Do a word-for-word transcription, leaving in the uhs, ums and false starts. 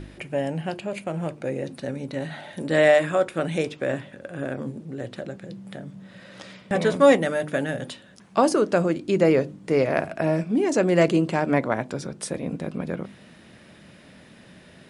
Drwen hat hot van hot böjet mide. De hot van hétbe um, letelepedtem. Hát az majdnem ötvenöt. Azóta, hogy idejöttél, mi az, ami leginkább megváltozott szerinted Magyarországon?